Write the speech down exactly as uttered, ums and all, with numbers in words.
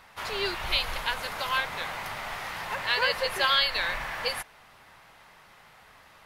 do you think as a gardener and a designer is